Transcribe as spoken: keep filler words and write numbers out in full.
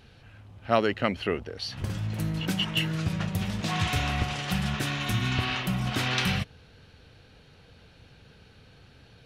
how they come through this.